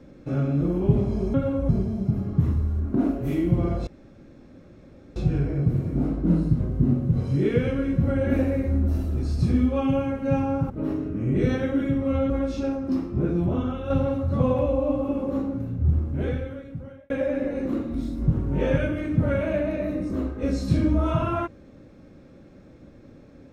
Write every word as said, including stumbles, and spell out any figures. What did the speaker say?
I know He watches every praise to our God, every worship with one accord. Every praise, every praise is to our